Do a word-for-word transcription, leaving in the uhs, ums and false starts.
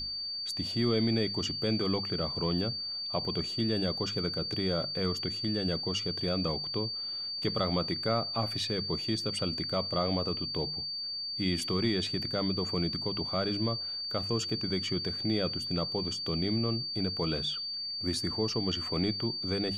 Στοιχείο έμεινε είκοσι πέντε ολόκληρα χρόνια, από το χίλια εννιακόσια δεκατρία έως το χίλια εννιακόσια τριάντα οκτώ, και πραγματικά άφησε εποχή στα ψαλτικά πράγματα του τόπου. Οι ιστορίες σχετικά με το φωνητικό του χάρισμα, καθώς και τη δεξιοτεχνία του στην απόδοση των ύμνων, είναι πολλές. Δυστυχώς όμως η φωνή του δεν έχει